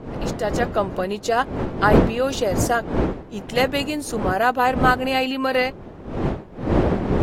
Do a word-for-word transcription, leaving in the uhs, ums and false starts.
इश्टाच्या कंपनीच्या I P O शेअर्सांक इतले बेगीन सुमराभायर मागणी आयली मरे.